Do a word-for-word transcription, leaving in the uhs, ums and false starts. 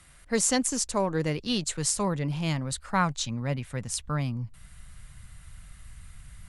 Her senses told her that each, with sword in hand, was crouching ready for the spring.